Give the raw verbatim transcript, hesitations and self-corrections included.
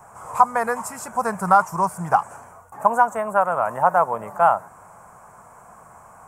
판매는 칠십 퍼센트나 줄었습니다. 평상시 행사를 많이 하다 보니까